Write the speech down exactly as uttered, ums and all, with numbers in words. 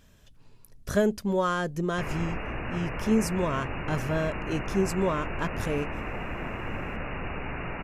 trente mois de ma vie et quinze mois avant et quinze mois après.